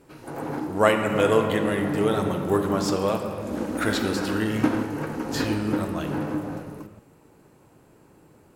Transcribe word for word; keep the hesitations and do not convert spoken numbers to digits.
right in the middle, getting ready to do it. I'm like working myself up. Chris goes three, two, and I'm like,